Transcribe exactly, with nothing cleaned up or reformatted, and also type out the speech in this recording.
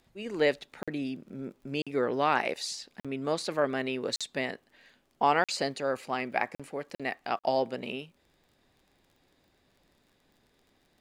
we lived pretty m- meager lives. I mean, most of our money was spent on our center or flying back and forth to uh, Albany.